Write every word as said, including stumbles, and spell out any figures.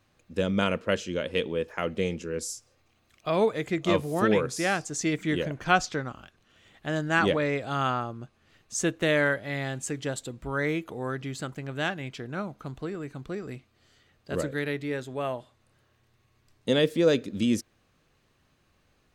the amount of pressure you got hit with, how dangerous. Oh, it could give warnings, force. yeah, to see if you're yeah. concussed or not. And then that yeah. way, um, sit there and suggest a break or do something of that nature. No, completely, completely. That's right. a great idea as well. And I feel like these